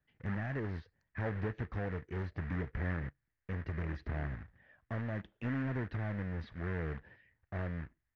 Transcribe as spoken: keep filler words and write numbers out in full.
And that is how difficult it is to be a parent in today's time. Unlike any other time in this world, um,